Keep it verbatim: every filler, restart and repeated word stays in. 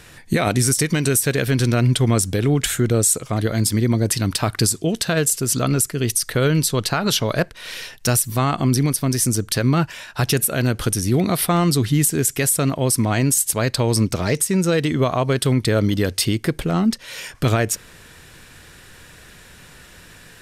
Ja, dieses Statement des Z D F-Intendanten Thomas Belluth für das Radio eins Medienmagazin am Tag des Urteils des Landesgerichts Köln zur Tagesschau-App, das war am siebenundzwanzigsten September, hat jetzt eine Präzisierung erfahren. So hieß es gestern aus Mainz, zweitausenddreizehn sei die Überarbeitung der Mediathek geplant. Bereits